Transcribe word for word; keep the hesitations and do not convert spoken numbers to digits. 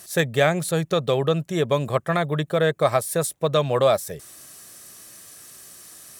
ସେ ଗ୍ୟାଙ୍ଗ୍ ସହିତ ଦୌଡ଼ନ୍ତି ଏବଂ ଘଟଣାଗୁଡ଼ିକର ଏକ ହାସ୍ୟାସ୍ପଦ ମୋଡ଼ ଆସେ ।